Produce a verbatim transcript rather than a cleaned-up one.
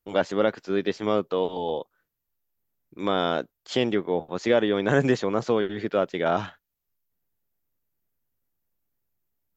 がしばらく続いてしまうと、まあ、権力を欲しがるようになるんでしょうな、そういう人たちが。